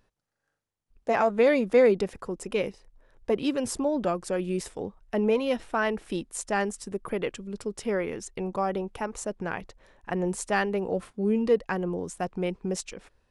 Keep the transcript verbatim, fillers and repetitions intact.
They are very, very difficult to get, but even small dogs are useful, and many a fine feat stands to the credit of little terriers in guarding camps at night and in standing off wounded animals that meant mischief.